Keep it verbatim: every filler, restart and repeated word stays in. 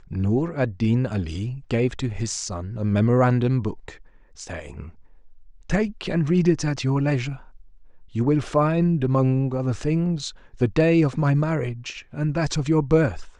Nur ad-Din Ali gave to his son a memorandum book, saying, "Take and read it at your leisure. You will find, among other things, the day of my marriage and that of your birth,